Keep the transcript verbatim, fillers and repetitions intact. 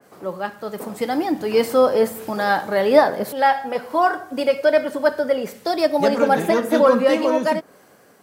los gastos de funcionamiento, y eso es una realidad. Es la mejor directora de presupuestos de la historia, como ya, dijo Marcel, se volvió a equivocar.